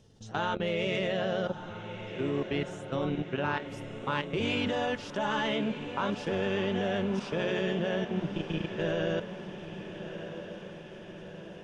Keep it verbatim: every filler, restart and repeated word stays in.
Samir, du bist und bleibst mein Edelstein am schönen, schönen Himmel.